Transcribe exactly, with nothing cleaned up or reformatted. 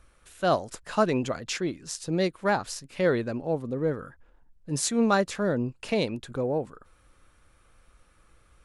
fell to cutting dry trees to make rafts to carry them over the river, and soon my turn came to go over.